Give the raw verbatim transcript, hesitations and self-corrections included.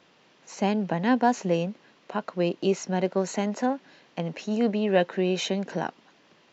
Saint Barnabas Lane Parkway East Medical Centre and P U B Recreation Club